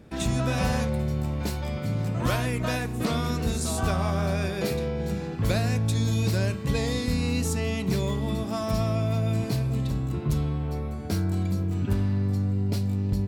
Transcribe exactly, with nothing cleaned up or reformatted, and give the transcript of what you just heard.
Back, right back from the start, back to that place in your heart.